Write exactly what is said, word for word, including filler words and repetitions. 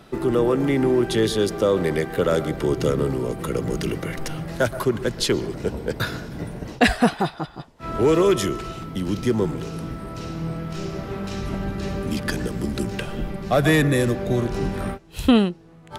అనుకున్నవన్నీ నువ్వు చేసేస్తావు. నేను ఎక్కడ ఆగిపోతానో నువ్వు అక్కడ మొదలు పెడతావు. నాకు నచ్చవు. ఓ రోజు ఈ ఉద్యమంలో నీకన్నా ముందుంటా. అదే నేను కోరుకుంటా.